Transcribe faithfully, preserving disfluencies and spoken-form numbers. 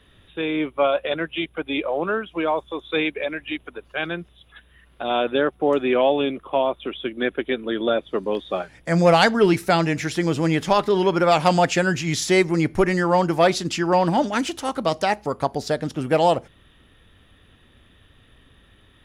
save uh, energy for the owners. We also save energy for the tenants. Uh, therefore, the all-in costs are significantly less for both sides. And what I really found interesting was when you talked a little bit about how much energy you saved when you put in your own device into your own home. Why don't you talk about that for a couple seconds, because we've got a lot of